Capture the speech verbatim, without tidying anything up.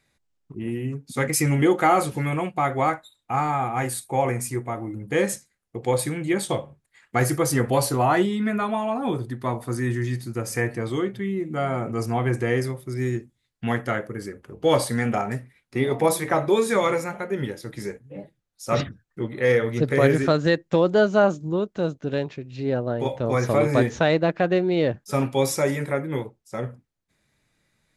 E, só que assim, no meu caso, como eu não pago a, a, a escola em si, eu pago o Gympass, eu posso ir um dia só. Mas, tipo assim, eu posso ir lá e emendar uma aula na outra. Tipo, ah, vou fazer jiu-jitsu das sete às oito e da, das nove às dez eu vou fazer Muay Thai, por exemplo. Eu posso emendar, né? Tem, eu posso ficar doze horas na academia, se eu quiser. Sabe? O, é, o Você pode Gympass fazer todas as lutas durante o dia lá, po- então. pode Só não pode fazer. sair da academia. Só não posso sair e entrar de novo, sabe?